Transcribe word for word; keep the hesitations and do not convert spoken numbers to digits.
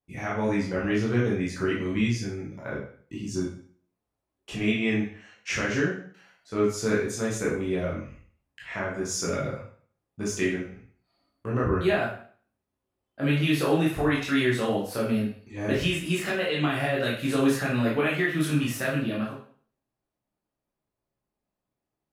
have all these memories of him and these great movies, and uh, he's a Canadian treasure. So it's uh, it's nice that we um, have this uh, this date and remember. I mean, he was only forty-three years old, so I mean, yeah. But he's he's kind of in my head, like he's always kind of like when I hear he was gonna be seventy, I'm like,